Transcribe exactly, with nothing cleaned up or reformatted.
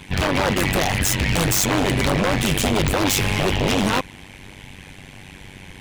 Go Wildcats and swing into the Monkey King adventure with me.